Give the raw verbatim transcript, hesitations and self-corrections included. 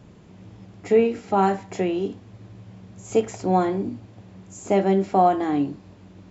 three five three six one seven four nine